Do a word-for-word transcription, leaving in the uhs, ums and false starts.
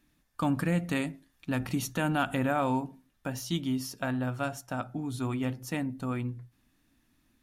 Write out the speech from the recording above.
Konkrete, la kristana erao pasigis al la vasta uzo jarcentojn.